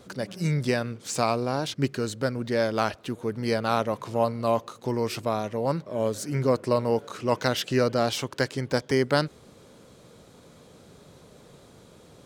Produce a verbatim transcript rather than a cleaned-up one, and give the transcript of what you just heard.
ingyen szállás, miközben ugye látjuk, hogy milyen árak vannak Kolozsváron az ingatlanok, lakáskiadások tekintetében.